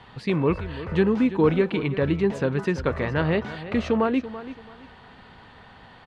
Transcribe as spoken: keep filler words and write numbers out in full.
उसी मुल्क जनूबी कोरिया की इंटेलिजेंस सर्विसेज का कहना है कि शुमाली